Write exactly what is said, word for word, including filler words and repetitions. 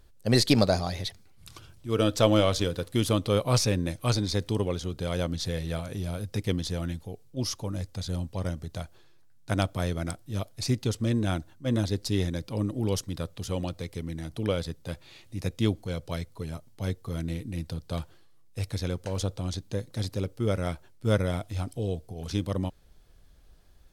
Ja mitäs Kimmo tähän aiheeseen? Juuri on samoja asioita, että kyllä se on tuo asenne, asenne sen turvallisuuteen ajamiseen ja, ja tekemiseen on niin kuin uskon, että se on parempi tä, tänä päivänä. Ja sitten jos mennään, mennään sitten siihen, että on ulosmitattu se oma tekeminen ja tulee sitten niitä tiukkoja paikkoja, paikkoja niin, niin tota, ehkä siellä jopa osataan sitten käsitellä pyörää, pyörää ihan ok. Siinä varmaan